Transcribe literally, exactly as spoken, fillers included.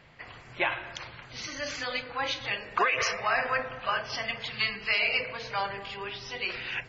Yeah. This is a silly question. Great. Why would God send him to Nineveh? It was not a Jewish city.